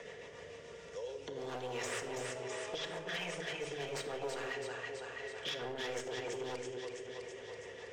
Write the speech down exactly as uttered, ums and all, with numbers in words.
Um homem assim jamais, jamais, jamais magoar, jamais, jamais, jamais.